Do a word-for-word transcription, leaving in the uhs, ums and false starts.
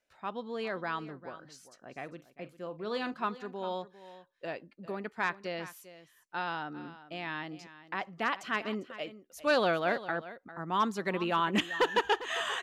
probably, probably around the around worst. The worst. Like I would, like I'd I would feel really uncomfortable, uncomfortable uh, going, to practice, going to practice. Um, um, and, and at that time, at and, time, and uh, spoiler, spoiler alert, alert, our, our moms are going to be on.